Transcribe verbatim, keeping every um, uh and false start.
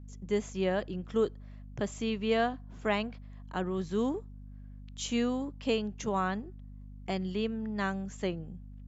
this year include Percival Frank Aroozoo, Chew Kheng Chuan, and Lim Nang Seng.